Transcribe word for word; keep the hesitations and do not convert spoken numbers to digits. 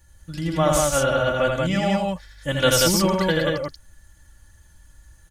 limas al Albanio en la sudo kaj